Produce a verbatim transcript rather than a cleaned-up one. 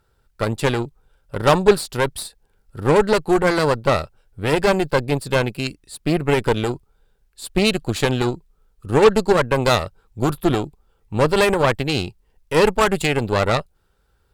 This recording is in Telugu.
కంచెలు, రంబుల్ స్ట్రిప్స్, రోడ్ల కూడళ్ల వద్ద వేగాన్ని తగ్గించడానికి స్పీడ్ బ్రేకర్లు, స్పీడ్ కుషన్లు, రోడ్డుకు అడ్డంగా గుర్తులు మొదలైన వాటిని ఏర్పాటు చేయడం ద్వారా